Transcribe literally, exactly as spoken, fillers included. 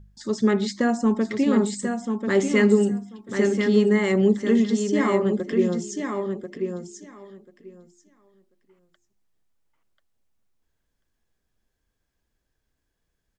se fosse uma distração para a criança, mas sendo, sendo que, né, é muito prejudicial, né, para a criança.